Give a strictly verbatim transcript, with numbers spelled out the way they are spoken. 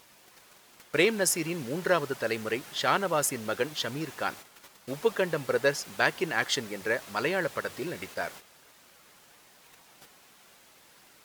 Frame நசீரின் மூன்றாவது தலைமுறை ஷானவாஸின் மகன் Sameer Khan, உப்புக்கண்டம் brothers back in action என்ற மலையாள படத்தில் நடித்தார்.